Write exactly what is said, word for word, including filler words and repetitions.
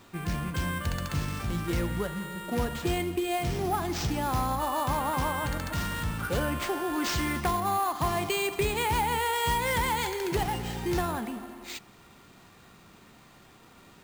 也问过天边晚霞，何处是大海的边缘？那里